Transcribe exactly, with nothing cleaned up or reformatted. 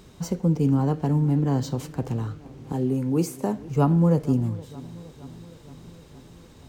Va ser continuada per un membre de Softcatalà, el lingüista Joan Moratinos.